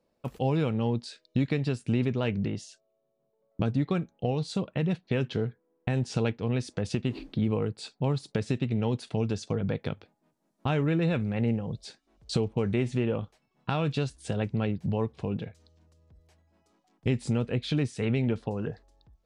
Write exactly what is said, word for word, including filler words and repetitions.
of all your nodes, you can just leave it like this. But you can also add a filter and select only specific keywords or specific nodes folders for a backup. I really have many nodes, so for this video, I'll just select my work folder. It's not actually saving the folder.